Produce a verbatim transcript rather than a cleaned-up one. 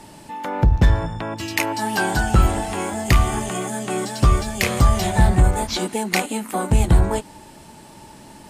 You've been waiting for it, I'm waiting.